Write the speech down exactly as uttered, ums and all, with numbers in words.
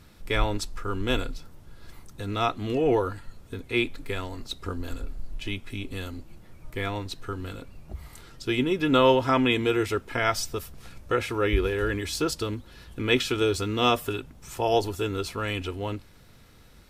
gallons per minute and not more than eight gallons per minute, G P M, gallons per minute. So you need to know how many emitters are past the pressure regulator in your system and make sure there's enough that it falls within this range of one